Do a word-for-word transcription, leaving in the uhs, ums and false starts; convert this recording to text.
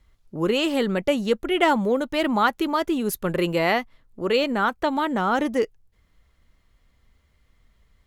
ஒரே ஹெல்மெட்ட எப்படிடா மூணு பேர் மாத்தி மாத்தி யூஸ் பண்றீங்க, ஒரே நாத்தமா நாறுது.